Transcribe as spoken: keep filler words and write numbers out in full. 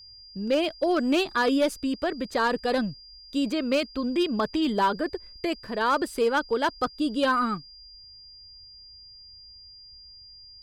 में होरनें आईऐस्सपी पर बिचार करङ की जे में तुं'दी मती लागत ते खराब सेवा कोला पक्की गेआ आं।